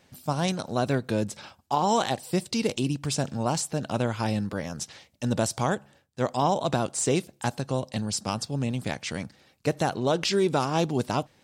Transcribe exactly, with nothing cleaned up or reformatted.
fine leather goods, all at fifty to eighty percent less than other high-end brands. And the best part? They're all about safe, ethical, and responsible manufacturing. Get that luxury vibe without